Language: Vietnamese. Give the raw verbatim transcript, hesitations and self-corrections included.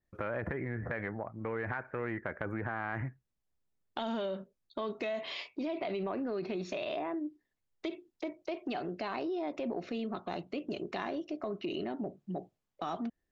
Tớ lại thích xem cái bọn đôi Hattori cả Kazuha ấy. Ờ, ok. Như thế tại vì mỗi người thì sẽ tiếp tiếp tiếp nhận cái cái bộ phim hoặc là tiếp nhận cái cái câu chuyện đó một một ở